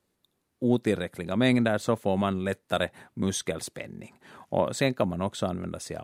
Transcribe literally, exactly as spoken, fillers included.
otillräckliga mängder så får man lättare muskelspänning. Och sen kan man också använda sig av